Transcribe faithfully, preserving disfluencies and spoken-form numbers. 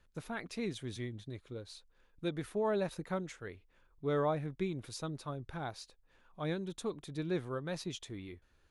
"The fact is," resumed Nicholas, "that before I left the country, where I have been for some time past, I undertook to deliver a message to you.